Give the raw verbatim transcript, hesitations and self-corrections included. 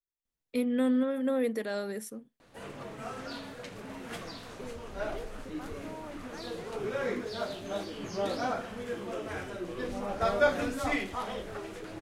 Eh, no, no, no me había enterado de eso.